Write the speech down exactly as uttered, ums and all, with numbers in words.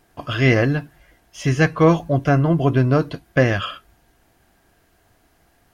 Réel, ces accords ont un nombre de notes pair.